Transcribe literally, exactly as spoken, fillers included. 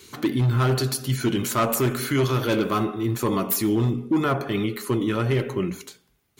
Beinhaltet die für den Fahrzeugführer relevanten Informationen unabhängig von ihrer Herkunft.